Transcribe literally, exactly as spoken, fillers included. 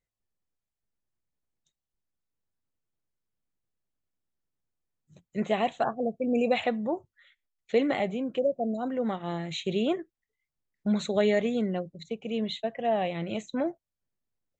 انت عارفه احلى فيلم ليه بحبه؟ فيلم قديم كده كان عامله مع شيرين، هما صغيرين لو تفتكري، مش فاكره يعني اسمه.